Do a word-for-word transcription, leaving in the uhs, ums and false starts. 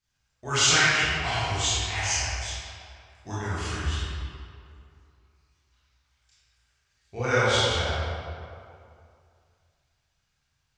We're sanctioning all those assets. We're gonna freeze them. What else is happening?